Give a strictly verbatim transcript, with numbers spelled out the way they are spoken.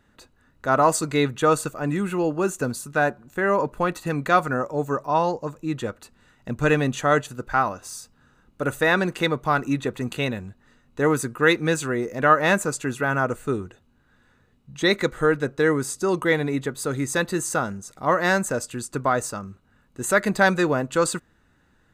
God also gave Joseph unusual wisdom so that Pharaoh appointed him governor over all of Egypt and put him in charge of the palace. But a famine came upon Egypt and Canaan. There was a great misery, and our ancestors ran out of food. Jacob heard that there was still grain in Egypt, so he sent his sons, our ancestors, to buy some. The second time they went, Joseph